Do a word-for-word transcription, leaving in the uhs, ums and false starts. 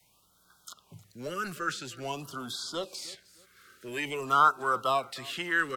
one, verses one through six. Believe it or not, we're about to hear what